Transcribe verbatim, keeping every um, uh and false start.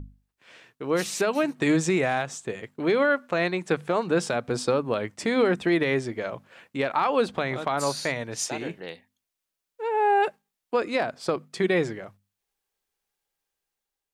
We're so enthusiastic. We were planning to film this episode like two or three days ago. Yet I was playing What's Final Fantasy. Saturday? Uh, well, yeah. So two days ago.